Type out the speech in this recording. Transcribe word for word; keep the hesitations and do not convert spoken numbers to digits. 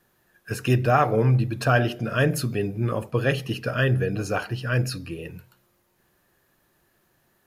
Es geht darum, die Beteiligten einzubinden, auf berechtigte Einwände sachlich einzugehen.